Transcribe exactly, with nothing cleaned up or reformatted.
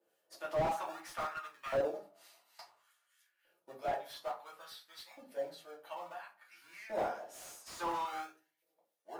Spent the last couple weeks talking about the Bible. We're glad you stuck with us this week. Thanks for coming back. Yes. So, uh, we're